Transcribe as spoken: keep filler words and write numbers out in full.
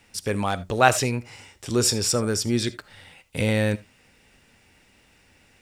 It's been my blessing to listen to some of this music, and